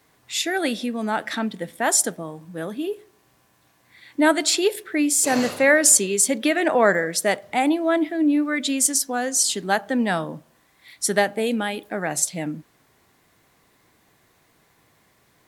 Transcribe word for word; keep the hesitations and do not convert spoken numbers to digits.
Surely he will not come to the festival, will he? Now the chief priests and the Pharisees had given orders that anyone who knew where Jesus was should let them know, so that they might arrest him.